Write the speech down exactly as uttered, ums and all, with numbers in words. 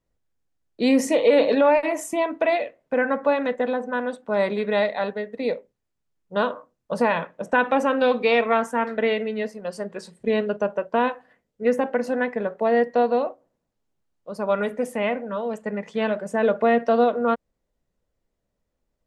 Y sí, eh, lo es siempre, pero no puede meter las manos por el libre albedrío, ¿no? O sea, está pasando guerras, hambre, niños inocentes sufriendo, ta, ta, ta. Y esta persona que lo puede todo, o sea, bueno, este ser, ¿no? O esta energía, lo que sea, lo puede todo, no